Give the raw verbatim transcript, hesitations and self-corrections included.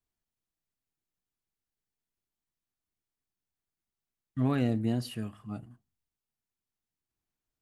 Oui, bien sûr. Ouais.